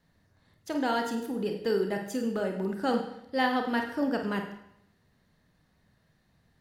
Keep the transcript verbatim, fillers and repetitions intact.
Trong đó, chính phủ điện tử đặc trưng bởi bốn không là họp mặt không gặp mặt,